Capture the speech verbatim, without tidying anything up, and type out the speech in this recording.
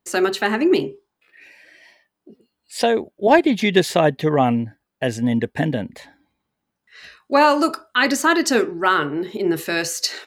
so much for having me. So why did you decide to run as an independent? Well, look, I decided to run in the first